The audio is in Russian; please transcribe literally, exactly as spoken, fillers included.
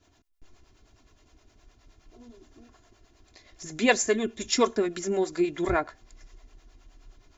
сбер салют ты чертова безмозга и дурак